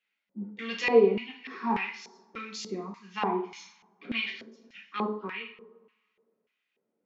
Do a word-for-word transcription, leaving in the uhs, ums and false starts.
Blodeuyn, hanes, bwnsio, ddaeth, cnicht, alpau.